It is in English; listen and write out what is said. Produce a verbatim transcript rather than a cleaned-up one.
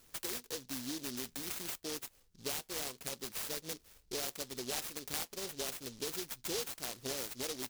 State of the Union, your B C Sports wraparound coverage segment, where I cover the Washington Capitals, Washington Wizards, Georgetown Hoyas. What a week